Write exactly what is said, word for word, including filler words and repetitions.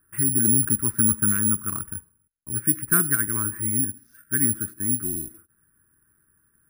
الوحيد اللي ممكن توصي مستمعينا بقراءته؟ والله في كتاب قاعد اقراه الحين اتس فيري انترستينج و